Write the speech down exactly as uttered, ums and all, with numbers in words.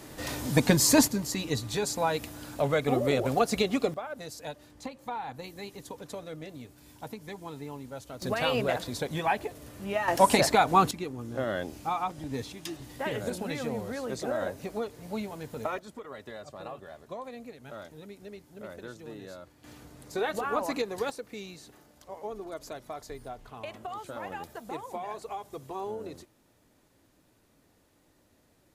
The consistency is just like a regular Ooh. rib. And once again, you can buy this at Take Five. They, they, it's, it's on their menu. I think they're one of the only restaurants in Wayne. town who actually start. You like it? Yes. Okay, Scott, why don't you get one, man? All right. I'll, I'll do this. You do. That here, is this really, one is yours. Really good. Right. Here, where, where do you want me to put it? Uh, just put it right there. That's I'll fine. I'll grab it. Go ahead and get it, man. All right. Let me let me let me right, finish doing the, this. Uh, so that's wow. once again the recipes are on the website fox eight dot com. It falls right off the bone. It falls off the bone. It's